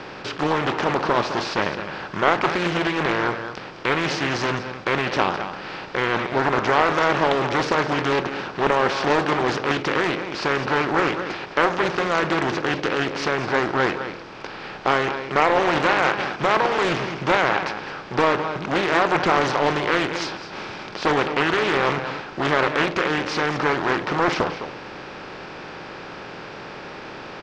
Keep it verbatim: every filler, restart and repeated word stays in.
is going to come across the same. McAfee Heating and Air, any season, any time. And we're going to drive that home just like we did when our slogan was eight to eight, same great rate. Everything I did was eight to eight, same great rate. I, not only that, not only that, but we advertised on the eights. So at eight a.m., we had an eight to eight, same great rate commercial.